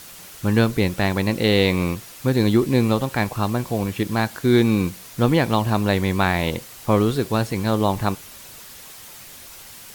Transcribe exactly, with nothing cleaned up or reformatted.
มันเริ่มเปลี่ยนแปลงไปนั่นเองเมื่อถึงอายุหนึ่งเราต้องการความมั่นคงในชีวิตมากขึ้นเราไม่อยากลองทำอะไรใหม่ๆเพราะรู้สึกว่าสิ่งที่เราลองทำ